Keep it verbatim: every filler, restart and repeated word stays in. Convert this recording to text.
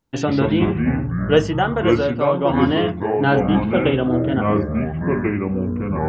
نشان دادیم، رسیدن به رضایت آگاهانه نزدیک به غیرممکن است.